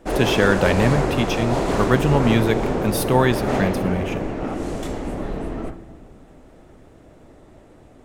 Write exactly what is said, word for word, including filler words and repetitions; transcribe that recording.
to share dynamic teaching, original music, and stories of transformation.